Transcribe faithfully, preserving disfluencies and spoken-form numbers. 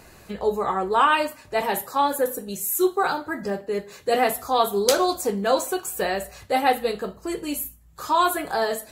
over our lives that has caused us to be super unproductive, that has caused little to no success, that has been completely causing us